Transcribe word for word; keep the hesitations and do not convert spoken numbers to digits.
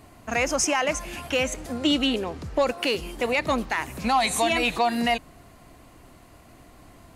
redes sociales, que es divino. ¿Por qué? Te voy a contar. No, y con, Siempre... y con el...